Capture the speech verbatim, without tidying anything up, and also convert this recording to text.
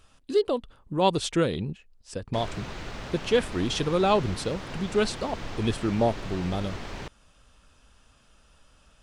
"Is it not rather strange," said Martin, "that Geoffrey should have allowed himself to be dressed up in this remarkable manner?"